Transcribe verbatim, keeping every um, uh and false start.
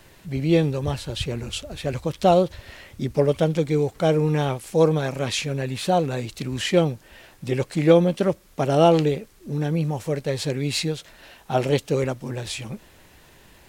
viviendo más hacia los, hacia los costados, y por lo tanto hay que buscar una forma de racionalizar la distribución de los kilómetros para darle una misma oferta de servicios al resto de la población.